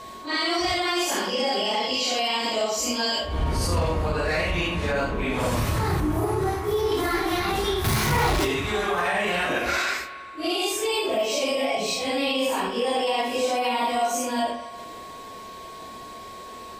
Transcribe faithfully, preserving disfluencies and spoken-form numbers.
മനോഹരമായ സംഗീത reality ഷോയാണ് top singer. So for the time being we are going on. ശരിക്കും വായനയാണ്. Mini screen പ്രേക്ഷകരുടെ ഇഷ്ടം നേടിയ സംഗീത റിയാലിറ്റി ഷോയാണ് ടോപ്പ് സിംഗർ.